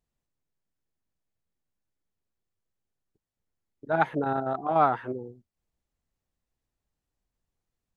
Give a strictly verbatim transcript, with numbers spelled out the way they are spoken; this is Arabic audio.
لا احنا اه احنا